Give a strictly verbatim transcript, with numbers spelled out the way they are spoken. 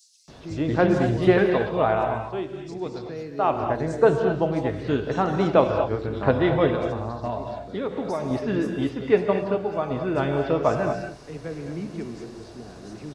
已经开始领先走出来了，所以如果整个大盘改天更顺风一点，是，哎，它的力道就是肯定会的哦，因为不管你是你是电动车，不管你是燃油车，反正。